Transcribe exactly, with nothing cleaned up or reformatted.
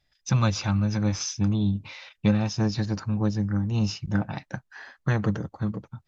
这么强的这个实力，原来是就是通过这个练习得来的，怪不得，怪不得。